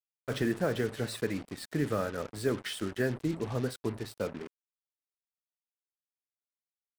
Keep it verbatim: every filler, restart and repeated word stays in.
Faċilità ġew trasferiti skrivana, żewġ surġenti u ħames kunti stabbli.